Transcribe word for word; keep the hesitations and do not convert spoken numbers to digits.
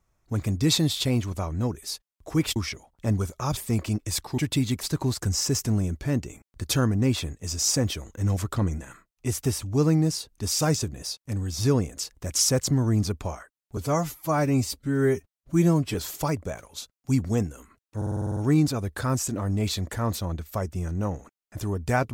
When conditions change without notice, quick is crucial, and with ops thinking is crucial. Strategic obstacles consistently impending, determination is essential in overcoming them. It's this willingness, decisiveness, and resilience that sets Marines apart. With our fighting spirit, we don't just fight battles, we win them. Marines are the constant our nation counts on to fight the unknown, and through adaptable